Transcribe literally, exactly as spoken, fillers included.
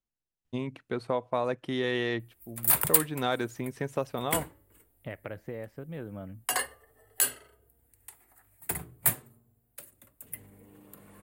Sim, que o pessoal fala que é, tipo, extraordinário, assim, sensacional. É pra ser essa mesmo, mano.